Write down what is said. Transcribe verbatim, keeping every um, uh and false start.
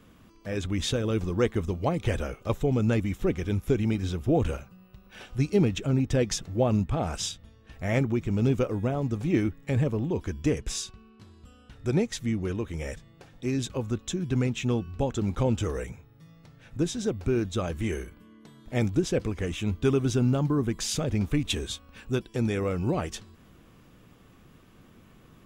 As we sail over the wreck of the Waikato, a former Navy frigate in thirty metres of water, the image only takes one pass, and we can manoeuvre around the view and have a look at depths. The next view we're looking at is of the two-dimensional bottom contouring. This is a bird's eye view, and this application delivers a number of exciting features that, in their own right,